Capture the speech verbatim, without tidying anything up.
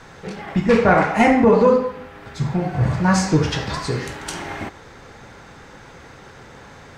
Бидний байгаа ам бол зөвхөн Бурханаас төрж чадах зүйл.